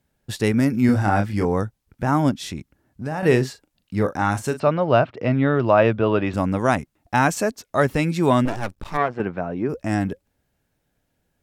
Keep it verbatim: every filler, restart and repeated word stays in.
statement, you have your balance sheet. That is your assets on the left and your liabilities on the right. Assets are things you own that have positive value, and